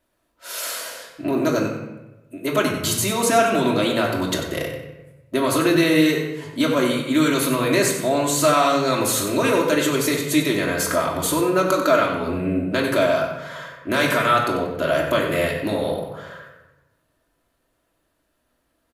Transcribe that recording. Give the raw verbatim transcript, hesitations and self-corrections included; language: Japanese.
もうなんか、やっぱり実用性あるものがいいなと思っちゃって。で、まあそれで、やっぱりいろいろそのね、スポンサーがもうすごい大谷翔平選手ついてるじゃないですか。もうその中からも何かないかなと思ったら、やっぱりね、も